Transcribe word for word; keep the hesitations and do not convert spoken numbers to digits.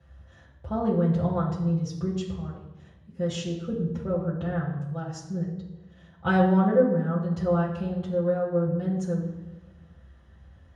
Polly went on to Nita's bridge party because she couldn't throw her down at the last minute. I wandered around until I came to the railroad men's hotel.